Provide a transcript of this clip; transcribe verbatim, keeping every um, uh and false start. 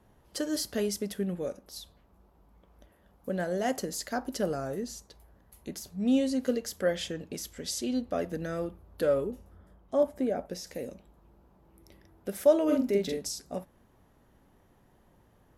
to the space between words. When a letter is capitalized, its musical expression is preceded by the note Do of the upper scale. The following digits of